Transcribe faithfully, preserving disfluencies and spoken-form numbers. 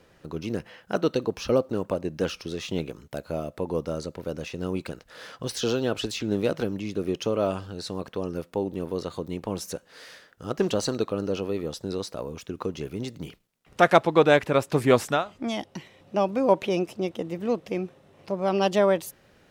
na godzinę, a do tego przelotne opady deszczu ze śniegiem. Taka pogoda zapowiada się na weekend. Ostrzeżenia przed silnym wiatrem dziś do wieczora są aktualne w południowo-zachodniej Polsce. A tymczasem do kalendarzowej wiosny zostało już tylko dziewięć dni. Taka pogoda jak teraz to wiosna? Nie, no było pięknie, kiedy w lutym to byłam na działeczce.